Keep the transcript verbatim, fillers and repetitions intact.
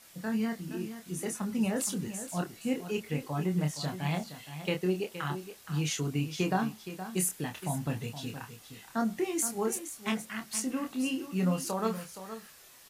बताओ यार, ये is there something else to this. और फिर एक रिकॉर्डेड मैसेज आता है, कहते हुए कि आप ये शो देखिएगा, इस प्लेटफॉर्म पर देखिएगा। Now this was an absolutely you know sort of